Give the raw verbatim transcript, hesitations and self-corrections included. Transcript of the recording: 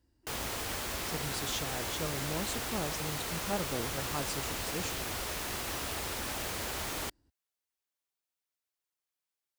said Missus Shagg, showing more surprise than was compatible with her high social position.